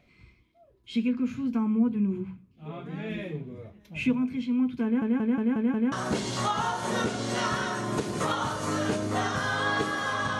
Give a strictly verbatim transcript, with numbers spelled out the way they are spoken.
J'ai quelque chose dans moi de nouveau. Amen. Je suis rentrée chez moi tout à l'heure.